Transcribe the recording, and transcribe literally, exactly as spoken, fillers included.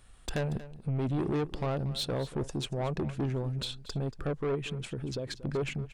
Tennant immediately applied himself with his wonted vigilance to make preparations for his expedition.